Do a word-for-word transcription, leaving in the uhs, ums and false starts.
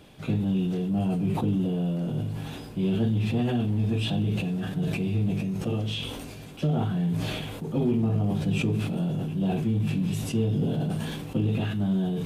كان الماء بكل يغني فيها ما نكذبش عليك يعني احنا كيهنا كنطرش بصراحة يعني. وأول مرة وقت نشوف لاعبين في الفيستير يقول لك احنا